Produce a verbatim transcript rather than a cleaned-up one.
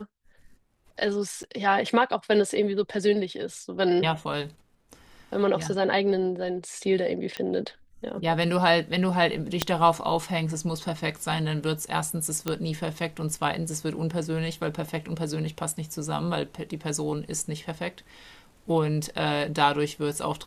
Also es, ja, ich mag auch, wenn es irgendwie so persönlich ist, so wenn, Ja, voll. wenn man auch so Ja. seinen eigenen, seinen Stil da irgendwie findet. Ja. Ja, wenn du halt, wenn du halt dich darauf aufhängst, es muss perfekt sein, dann wird's erstens, es wird nie perfekt und zweitens, es wird unpersönlich, weil perfekt und persönlich passt nicht zusammen, weil pe- die Person ist nicht perfekt und äh, dadurch wird es auch